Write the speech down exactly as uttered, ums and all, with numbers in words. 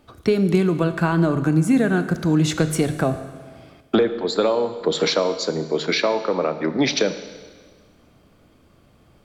v tem delu Balkana organizirana katoliška cerkev. Lep pozdrav poslušalcem in poslušalkam Radio Ognjišče.